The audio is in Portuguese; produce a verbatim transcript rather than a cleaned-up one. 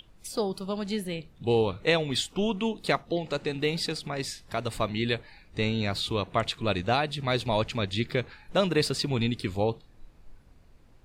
solto, vamos dizer. Boa. É um estudo que aponta tendências, mas cada família tem a sua particularidade. Mais uma ótima dica da Andressa Simonini, que volta